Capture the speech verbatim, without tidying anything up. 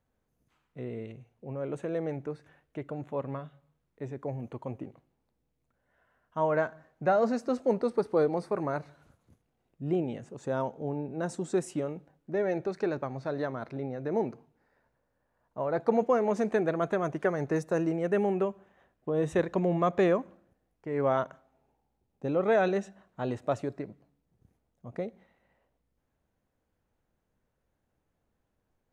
eh, uno de los elementos que conforma ese conjunto continuo. Ahora, dados estos puntos, pues podemos formar líneas, o sea, una sucesión de eventos que las vamos a llamar líneas de mundo. Ahora, ¿cómo podemos entender matemáticamente estas líneas de mundo? Puede ser como un mapeo que va de los reales al espacio-tiempo. ¿Okay?